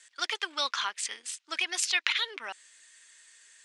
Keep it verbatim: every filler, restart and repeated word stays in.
Look at the Wilcoxes. Look at Mister Pembroke.